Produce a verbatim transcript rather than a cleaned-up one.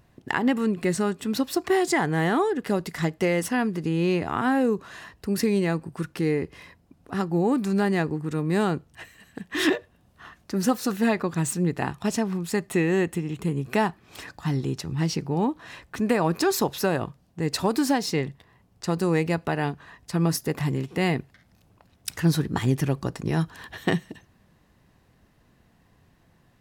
아내분께서 좀 섭섭해하지 않아요? 이렇게 어디 갈 때 사람들이 아유 동생이냐고 그렇게 하고 누나냐고 그러면 좀 섭섭해할 것 같습니다. 화장품 세트 드릴 테니까 관리 좀 하시고. 근데 어쩔 수 없어요. 네, 저도 사실 저도 애기 아빠랑 젊었을 때 다닐 때 그런 소리 많이 들었거든요.